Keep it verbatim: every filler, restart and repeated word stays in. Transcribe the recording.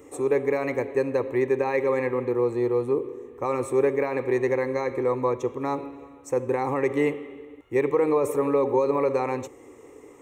సూర్యగ్రహానికి అత్యంత ప్రీతిదాయకమైనటువంటి రోజు ఈరోజు. కావున సూర్యగ్రహాన్ని ప్రీతికరంగా కిలోంబావు చొప్పున సద్బ్రాహ్మణుడికి ఎరుపు రంగు వస్త్రంలో గోధుమల దానం